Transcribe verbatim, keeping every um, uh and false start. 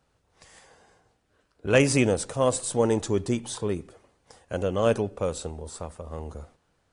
Laziness casts one into a deep sleep, and an idle person will suffer hunger.